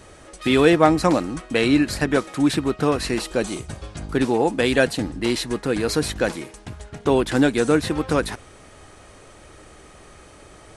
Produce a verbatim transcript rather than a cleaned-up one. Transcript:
비오에이 방송은 매일 새벽 두 시부터 세 시까지, 그리고 매일 아침 네 시부터 여섯 시까지, 또 저녁 여덟 시부터 자...